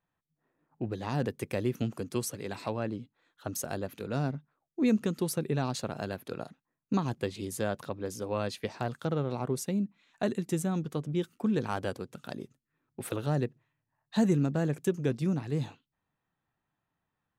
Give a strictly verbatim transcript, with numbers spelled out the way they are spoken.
وبالعادة التكاليف ممكن توصل إلى حوالي خمسة آلاف دولار، ويمكن توصل إلى عشرة آلاف دولار مع التجهيزات قبل الزواج في حال قرر العروسين الالتزام بتطبيق كل العادات والتقاليد. وفي الغالب هذه المبالغ تبقى ديون عليهم.